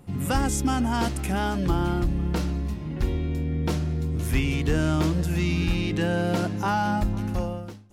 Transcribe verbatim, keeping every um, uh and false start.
Was man hat, kann man wieder und wieder ab.